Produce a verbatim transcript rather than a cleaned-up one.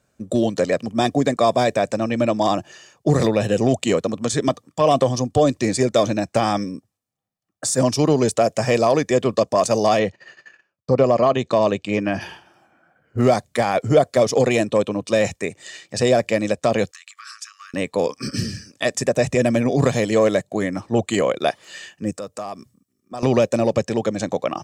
kuuntelijat, mutta mä en kuitenkaan väitä, että ne on nimenomaan urheilulehden lukijoita, mutta mä palaan tuohon sun pointtiin siltä osin, että se on surullista, että heillä oli tietyllä tapaa sellainen todella radikaalikin hyökkää, hyökkäysorientoitunut lehti, ja sen jälkeen niille tarjottiinkin vähän sellainen, niin kuin, että sitä tehtiin enemmän urheilijoille kuin lukijoille, niin tota, mä luulen, että ne lopetti lukemisen kokonaan.